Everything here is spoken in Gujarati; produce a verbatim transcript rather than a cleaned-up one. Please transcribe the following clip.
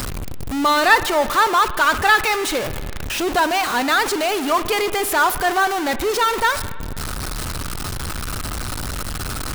મારા ચોખામાં કાકરા કેમ છે? શું તમે અનાજને યોગ્ય રીતે સાફ કરવાનું નથી જાણતા?